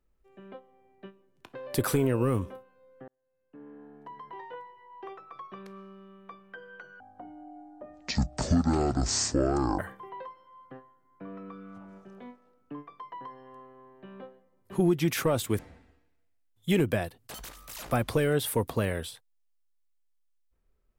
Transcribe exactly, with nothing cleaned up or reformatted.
To clean your room. To put out a fire. Who would you trust with Unibet? By players for players.